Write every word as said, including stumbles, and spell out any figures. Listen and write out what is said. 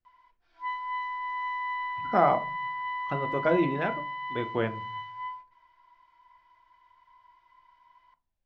Ah, cuando toca adivinar, le cuento.